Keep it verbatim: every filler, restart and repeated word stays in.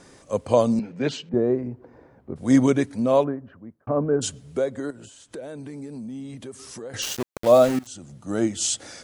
upon this day, but we would acknowledge we come as beggars standing in need of fresh supplies of grace